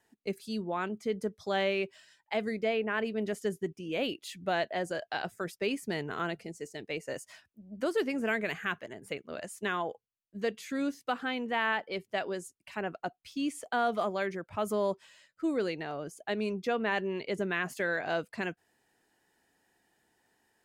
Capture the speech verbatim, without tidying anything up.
if he wanted to play every day, not even just as the D H, but as a, a first baseman on a consistent basis. Those are things that aren't going to happen in Saint Louis. Now, the truth behind that, if that was kind of a piece of a larger puzzle, who really knows? I mean, Joe Maddon is a master of kind of